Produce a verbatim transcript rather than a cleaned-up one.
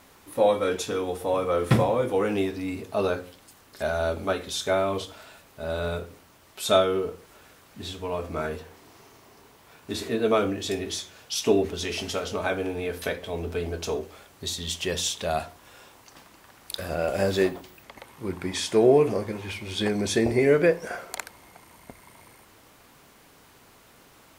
five oh two or five oh five or any of the other uh, maker scales. Uh, so this is what I've made. This, at the moment it's in its store position, so it's not having any effect on the beam at all. This is just uh, uh, as it would be stored. I can just zoom us in here a bit.